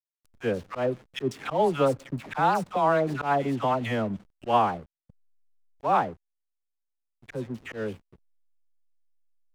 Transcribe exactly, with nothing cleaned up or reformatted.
this, right? It tells us to cast our anxieties on him. Why? Why? Because he cares.